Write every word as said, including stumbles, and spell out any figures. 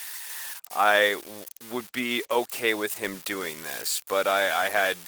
I w would be okay with him doing this, but I, I had